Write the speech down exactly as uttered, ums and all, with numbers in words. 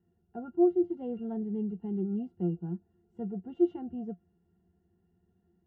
A report in today's London Independent newspaper said the British M P's